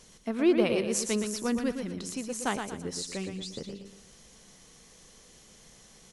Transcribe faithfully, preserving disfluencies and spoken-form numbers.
Every day the Sphinx went with him to see the sights of this strange city.